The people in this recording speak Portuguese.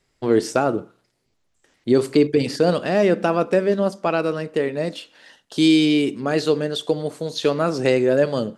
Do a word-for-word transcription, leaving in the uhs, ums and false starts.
conversado. E eu fiquei pensando, é, eu tava até vendo umas paradas na internet que mais ou menos como funcionam as regras, né, mano?